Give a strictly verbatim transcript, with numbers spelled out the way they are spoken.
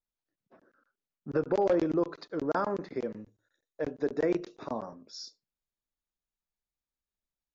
The boy looked around him at the date palms.